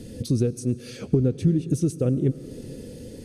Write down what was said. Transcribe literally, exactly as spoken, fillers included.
umzusetzen. Und natürlich ist es dann eben